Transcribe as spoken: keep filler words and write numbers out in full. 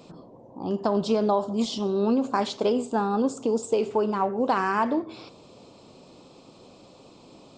Então, dia nove de junho, faz três anos que o C E I foi inaugurado.